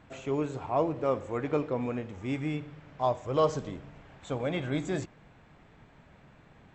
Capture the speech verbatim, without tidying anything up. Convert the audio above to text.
shows how the vertical component V V of velocity. So when it reaches